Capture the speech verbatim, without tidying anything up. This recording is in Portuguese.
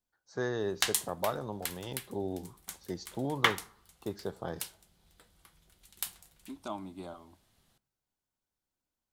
Você, você trabalha no momento? Você estuda? O que que você faz? Então, Miguel,